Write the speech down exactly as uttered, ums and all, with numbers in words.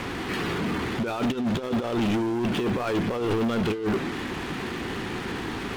Bihar Janata Dal youth ਤੇ ਭਾਜਪਾ ਦੇ ਦੋਨਾਂ ਟ੍ਰੇਡ